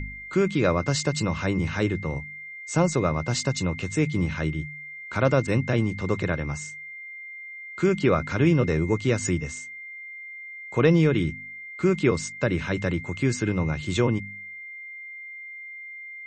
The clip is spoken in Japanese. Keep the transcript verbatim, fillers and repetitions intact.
空気が私たちの肺に入ると、酸素が私たちの血液に入り、体全体に届けられます。空気は軽いので動きやすいです。これにより、空気を吸ったり吐いたり呼吸するのが非常に